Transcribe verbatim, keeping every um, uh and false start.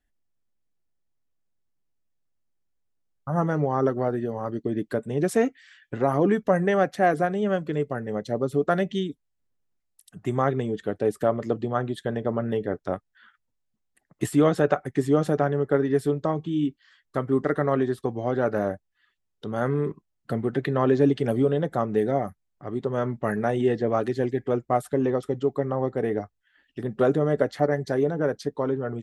हाँ मैम, वहाँ लगवा दीजिए, वहाँ भी कोई दिक्कत नहीं है। जैसे राहुल भी पढ़ने में अच्छा है, ऐसा नहीं है मैम कि नहीं पढ़ने में अच्छा है, बस होता ना कि दिमाग नहीं यूज करता, इसका मतलब दिमाग यूज करने का मन नहीं करता। किसी और सैता किसी और शैतानी में कर दीजिए। सुनता हूँ कि कंप्यूटर का नॉलेज इसको बहुत ज्यादा है। तो मैम कंप्यूटर की नॉलेज है, लेकिन अभी उन्हें ना काम देगा। अभी तो मैम पढ़ना ही है, जब आगे चल के ट्वेल्थ पास कर लेगा उसका जो करना होगा करेगा। लेकिन ट्वेल्थ में हमें एक अच्छा रैंक चाहिए ना, अगर अच्छे कॉलेज में